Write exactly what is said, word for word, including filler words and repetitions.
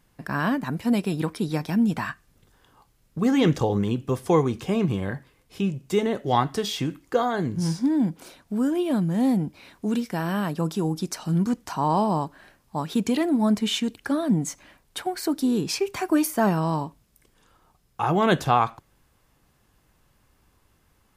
가 남편에게 이렇게 이야기합니다. William told me before we came here he didn't want to shoot guns. 음흠, 윌리엄은 우리가 여기 오기 전부터 어, he didn't want to shoot guns. 총 쏘기 싫다고 했어요. I want to talk.